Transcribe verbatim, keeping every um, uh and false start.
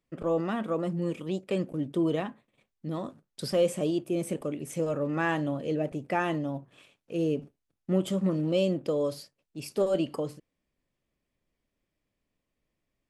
Roma. Roma es muy rica en cultura, ¿no? Tú sabes, ahí tienes el Coliseo Romano, el Vaticano, eh, muchos monumentos históricos